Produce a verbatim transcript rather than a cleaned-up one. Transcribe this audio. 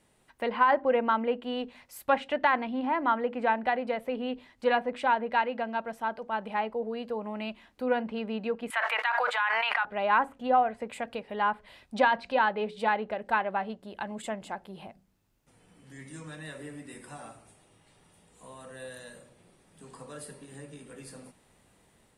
फिलहाल पूरे मामले की स्पष्टता नहीं है। मामले की जानकारी जैसे ही जिला शिक्षा अधिकारी गंगा प्रसाद उपाध्याय को हुई तो उन्होंने तुरंत ही वीडियो की सत्यता को जानने का प्रयास किया और शिक्षक के खिलाफ जांच के आदेश जारी कर कार्यवाही की अनुशंसा की है। वीडियो मैंने अभी अभी देखा और जो खबर छपी है कि बड़ी